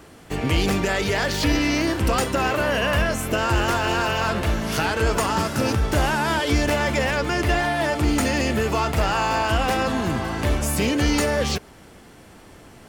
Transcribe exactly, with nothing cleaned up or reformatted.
Mende yaşayıp Tataristan, her vakitte yüreğimde benim vatan. Seni yaş